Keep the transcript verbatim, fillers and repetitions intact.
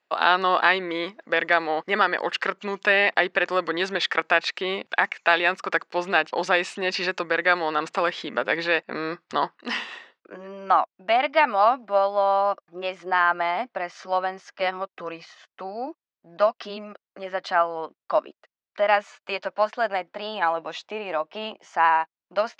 Áno, aj my, Bergamo, nemáme odškrtnuté, aj preto, lebo nie sme škrtačky. Ak Taliansko, tak poznať ozajstne, čiže to Bergamo nám stále chýba, takže mm, no... No, Bergamo bolo neznáme pre slovenského turistu, dokým nezačal COVID. Teraz tieto posledné tri alebo štyri roky sa dosť